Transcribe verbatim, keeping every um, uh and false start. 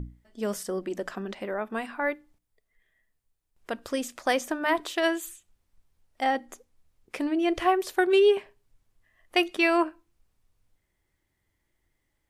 You'll still be the commentator of my heart. But please play some matches at convenient times for me. Thank you.